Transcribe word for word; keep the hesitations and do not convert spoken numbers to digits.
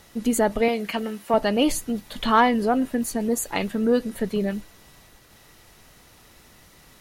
Mit dieser Brillen kann man vor der nächsten totalen Sonnenfinsternis ein Vermögen verdienen.